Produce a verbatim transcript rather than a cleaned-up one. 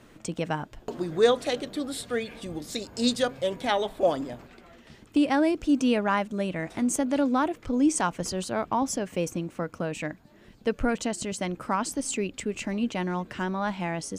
to give up. We will take it to the streets. You will see Egypt in California. The L A P D arrived later and said that a lot of police officers are also facing foreclosure. The protesters then crossed the street to Attorney General Kamala Harris's